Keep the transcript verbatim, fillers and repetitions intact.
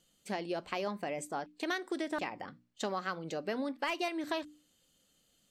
ایتالیا پیام فرستاد که من کودتا کردم. شما همونجا بمون و اگر میخوای